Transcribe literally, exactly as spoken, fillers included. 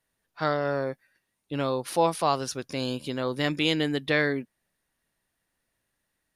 her, you know, forefathers would think, you know, them being in the dirt